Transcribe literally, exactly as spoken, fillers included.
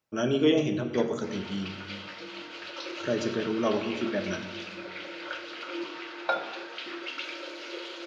แล้วนี่ก็ยังเห็นทำตัวปกติดีใครจะไปรู้เราว่าเขาคิดแบบนั้น